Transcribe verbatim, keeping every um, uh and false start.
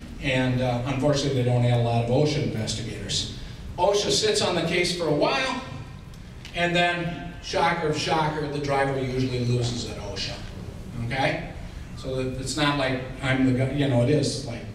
And uh, unfortunately, they don't have a lot of OSHA investigators. OSHA sits on the case for a while, and then, shocker of shocker, the driver usually loses at OSHA. Okay? So it's not like I'm the guy, you know, it is like